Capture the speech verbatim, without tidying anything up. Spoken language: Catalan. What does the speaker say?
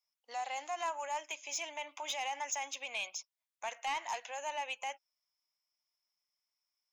La renda laboral difícilment pujarà en els anys vinents. Per tant, el preu de l'habitatge